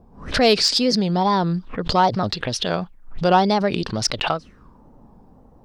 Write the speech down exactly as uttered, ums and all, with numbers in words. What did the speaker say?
"Pray excuse me, madame," replied Monte Cristo, "but I never eat muscatels."